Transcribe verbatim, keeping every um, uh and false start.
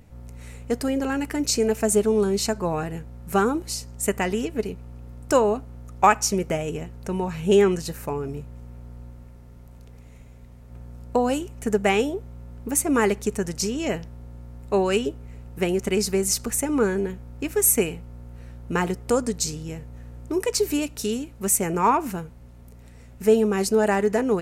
Eu tô indo lá na cantina fazer um lanche agora. Vamos? Você tá livre? Tô. Ótima ideia. Tô morrendo de fome. Oi, tudo bem? Você malha aqui todo dia? Oi, venho três vezes por semana. E você? Malho todo dia. Nunca te vi aqui. Você é nova? Venho mais no horário da noite.